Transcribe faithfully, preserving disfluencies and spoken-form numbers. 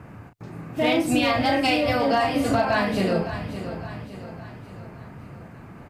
Friends మీ అందరికీ అయితే ఉగాది శుభాకాంక్షలు.